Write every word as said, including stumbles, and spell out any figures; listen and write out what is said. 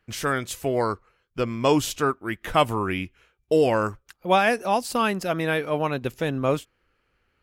insurance for the Mostert recovery, or well, all signs. I mean, I, I want to defend most